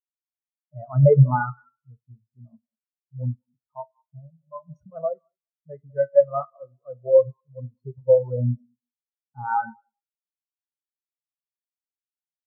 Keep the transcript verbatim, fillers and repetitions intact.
Uh, I made him laugh, which is, you know, one of the top ten moments in my life. Making Derek Graham laugh. I, I wore one of the Super Bowl rings, and